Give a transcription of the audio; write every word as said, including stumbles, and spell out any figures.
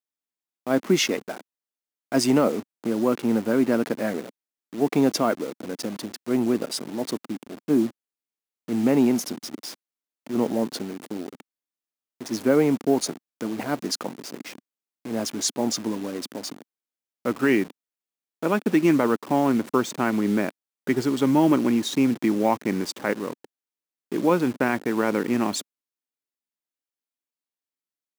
I appreciate that. As you know, we are working in a very delicate area, walking a tightrope and attempting to bring with us a lot of people who, in many instances, do not want to move forward. It is very important that we have this conversation in as responsible a way as possible. Agreed. I'd like to begin by recalling the first time we met, because it was a moment when you seemed to be walking this tightrope. It was, in fact, a rather inauspicious